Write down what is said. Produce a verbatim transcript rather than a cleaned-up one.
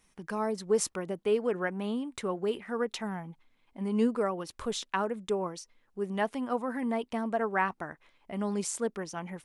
The guards whispered that they would remain to await her return, and the new girl was pushed out of doors with nothing over her nightgown but a wrapper and only slippers on her